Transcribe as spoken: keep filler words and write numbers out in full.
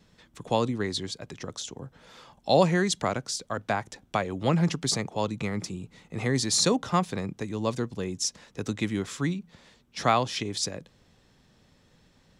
for quality razors at the drugstore. All Harry's products are backed by a one hundred percent quality guarantee, and Harry's is so confident that you'll love their blades that they'll give you a free trial shave set.